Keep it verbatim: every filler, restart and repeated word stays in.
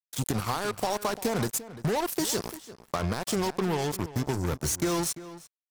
You can hire qualified candidates more efficiently by matching open roles with people who have the skills,